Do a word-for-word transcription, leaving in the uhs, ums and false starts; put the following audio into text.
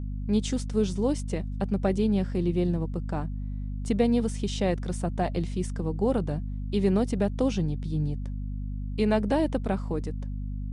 Не чувствуешь злости от нападения хайливельного быка, тебя не восхищает красота эльфийского города, и вино тебя тоже не пьянит. Иногда это проходит.